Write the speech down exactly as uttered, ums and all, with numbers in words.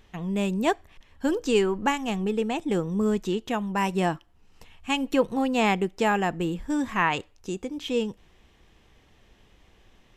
nặng nề nhất, hứng chịu ba nghìn mi-li-mét lượng mưa chỉ trong ba giờ. Hàng chục ngôi nhà được cho là bị hư hại chỉ tính riêng